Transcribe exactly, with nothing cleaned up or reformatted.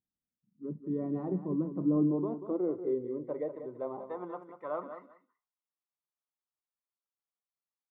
بس يعني عارف والله، طب لو الموضوع اتكرر تاني وأنت رجعت بالزمن هتعمل نفس الكلام؟